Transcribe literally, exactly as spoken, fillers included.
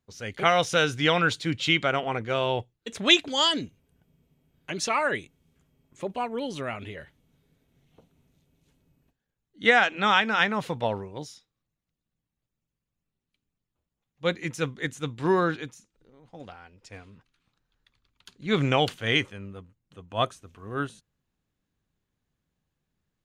We'll say Carl says the owner's too cheap. I don't want to go. It's week one. I'm sorry. Football rules around here. Yeah, no, I know I know football rules. But it's a it's the Brewers, it's hold on, Tim. You have no faith in the, the Bucks, the Brewers?